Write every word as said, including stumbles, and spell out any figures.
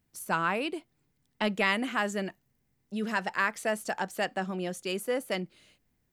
side, again, has an, you have access to upset the homeostasis. And